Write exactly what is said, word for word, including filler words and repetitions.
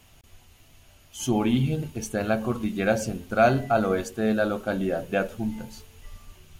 Su origen está en la Cordillera Central al oeste de la localidad de Adjuntas.